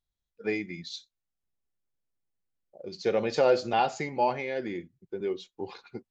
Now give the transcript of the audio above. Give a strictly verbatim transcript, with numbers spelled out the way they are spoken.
trailers. Geralmente elas nascem e morrem ali, entendeu? Tipo,